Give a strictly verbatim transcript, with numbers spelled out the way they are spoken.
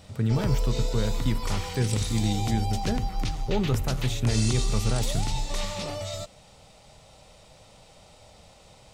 Понимаем, что такое актив, как Tezos или ю эс ди ти, он достаточно непрозрачен.